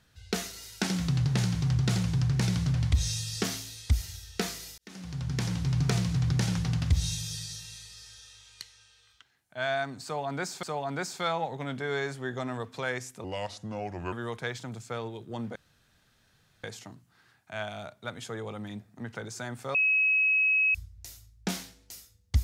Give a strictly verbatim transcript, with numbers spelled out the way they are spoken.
Um, so on this so on this fill, what we're going to do is we're going to replace the last note of every rotation of the fill with one bass drum. Uh, let me show you what I mean. Let me play the same fill.